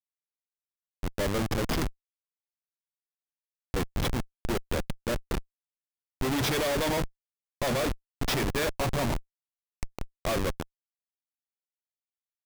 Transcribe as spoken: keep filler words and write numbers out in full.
Bunu içeri alamam ama içeride atamam.